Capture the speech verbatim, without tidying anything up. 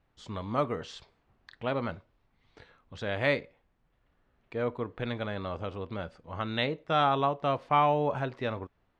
svona muggers, glæpamenn og segja hei, gefa okkur pinningana inn og það svo út með og hann neita að láta fá held ég hann okkur